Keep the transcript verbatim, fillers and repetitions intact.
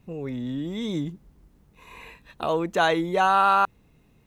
หุยเอาใจยาก